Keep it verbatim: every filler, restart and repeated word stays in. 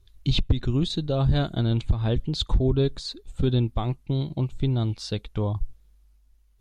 Ich begrüße daher einen Verhaltenskodex für den Banken- und Finanzsektor.